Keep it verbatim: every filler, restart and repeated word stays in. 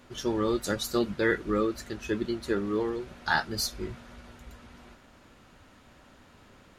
Provincial roads are still dirt roads contributing to a rural atmosphere.